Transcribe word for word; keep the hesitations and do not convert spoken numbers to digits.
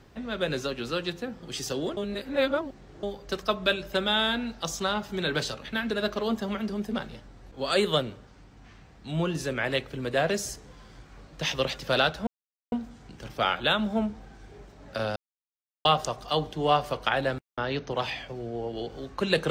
إما بين الزوج وزوجته وش يسوون؟ لعبة وتتقبل ثمان أصناف من البشر. إحنا عندنا ذكر وأنثى، هم عندهم ثمانية. وأيضا ملزم عليك في المدارس تحضر احتفالاتهم، ترفع أعلامهم، توافق أو توافق على ما يطرح، وكلك